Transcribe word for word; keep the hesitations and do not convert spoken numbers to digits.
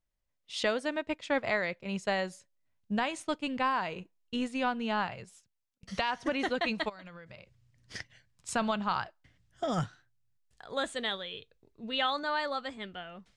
shows him a picture of Eric, and he says, nice looking guy, easy on the eyes. That's what he's looking for in a roommate. Someone hot. Huh. Listen, Ellie, we all know I love a himbo.